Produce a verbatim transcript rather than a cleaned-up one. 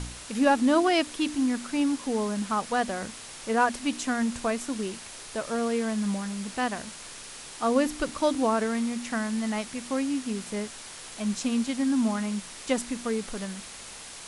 If you have no way of keeping your cream cool in hot weather, it ought to be churned twice a week, the earlier in the morning the better. Always put cold water in your churn the night before you use it, and change it in the morning just before you put in the